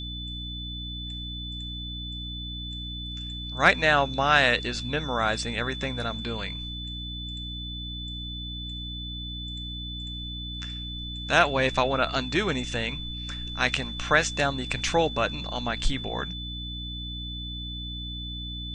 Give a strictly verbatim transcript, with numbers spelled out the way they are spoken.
Right now, Maya is memorizing everything that I'm doing. That way, if I want to undo anything, I can press down the control button on my keyboard.